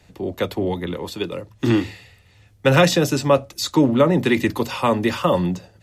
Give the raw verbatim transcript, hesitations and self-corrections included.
på åka tåg eller och så vidare. Mm. Men här känns det som att skolan inte riktigt gått hand i hand